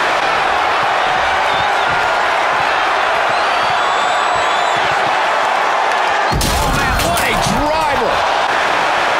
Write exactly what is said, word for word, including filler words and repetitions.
Oh, man, what a driver.